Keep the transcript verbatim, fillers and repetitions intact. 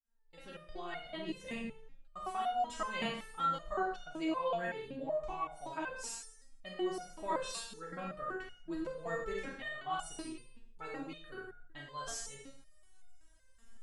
if it implied anything, a final triumph on the part of the already more powerful house, and was of course remembered with the more bitter animosity by the weaker and less